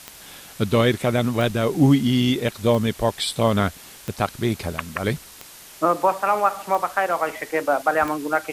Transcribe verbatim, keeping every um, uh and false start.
دایر کردن و در اوی اقدام پاکستان تطبیق کردن. بله با سلام وقت شما بخیر آقای شکیب. بله همان گونه که